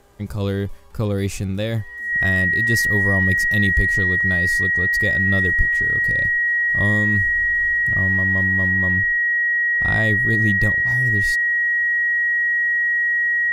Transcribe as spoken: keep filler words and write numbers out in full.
and color coloration there, and it just overall makes any picture look nice. Look, let's get another picture. Okay, um um um um um, um. I really don't. Why are there